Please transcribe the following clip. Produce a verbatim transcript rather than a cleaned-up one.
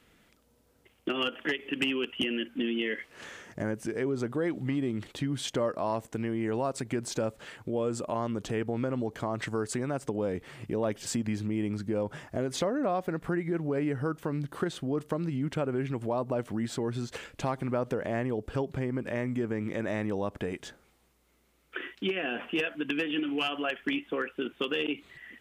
No, it's great to be with you in this new year. And it's, it was a great meeting to start off the new year. Lots of good stuff was on the table, minimal controversy, and that's the way you like to see these meetings go. And it started off in a pretty good way. You heard from Chris Wood from the Utah Division of Wildlife Resources talking about their annual P I L T payment and giving an annual update. Yeah, yep, the Division of Wildlife Resources. So they